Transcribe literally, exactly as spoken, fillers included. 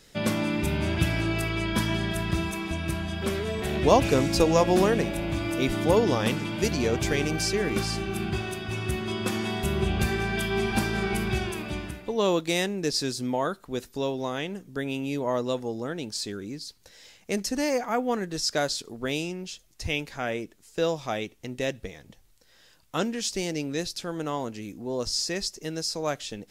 Welcome to Level Learning, a Flowline video training series. Hello again, this is Mark with Flowline, bringing you our Level Learning series. And today I want to discuss range, tank height, fill height, and deadband. Understanding this terminology will assist in the selection